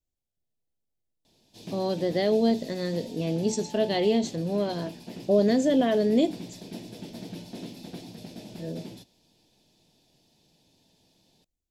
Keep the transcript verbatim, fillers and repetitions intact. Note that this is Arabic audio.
اه ده دوت انا يعني نفسي اتفرج عليه عشان هو هو نزل على النت.